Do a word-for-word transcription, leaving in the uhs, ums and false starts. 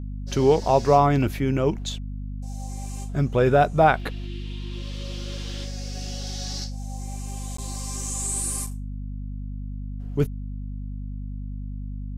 tool, I'll draw in a few notes and play that back.